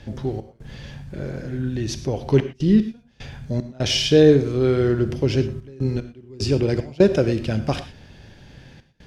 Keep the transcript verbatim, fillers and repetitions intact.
pour euh, les sports collectifs. On achève euh, le projet de plaine de loisirs de la Grangette avec un parc.